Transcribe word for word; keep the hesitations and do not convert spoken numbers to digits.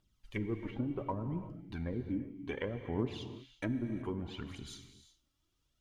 They represent the Army, the Navy, the Air Force, and the Diplomatic Services.